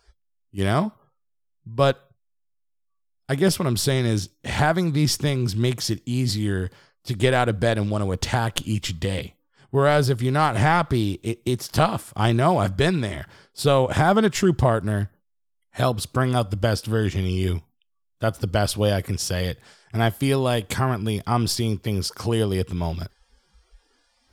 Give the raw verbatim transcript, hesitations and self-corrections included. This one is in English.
you know? But I guess what I'm saying is having these things makes it easier to get out of bed and want to attack each day. Whereas if you're not happy, it, it's tough. I know, I've been there. So having a true partner helps bring out the best version of you. That's the best way I can say it. And I feel like currently I'm seeing things clearly at the moment.